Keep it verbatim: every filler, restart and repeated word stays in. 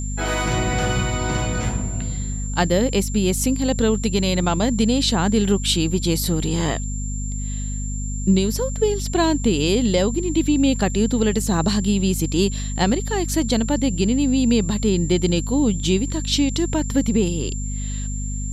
අද S B S Sinhala ප්‍රවෘත්තිගෙනන මම දිනේශා දිල්රුක්ෂී Wijesuriya. New south Wales ප්‍රාන්තයේ ලැබුගිනි නිවීමේ කටයුතු වලට සහභාගී වී සිටි ඇමරිකා එක්සත් ජනපදයේ ගිනි නිවීමේ බටෙන් දෙදෙනෙකු ජීවිතක්ෂයට පත්ව තිබේ.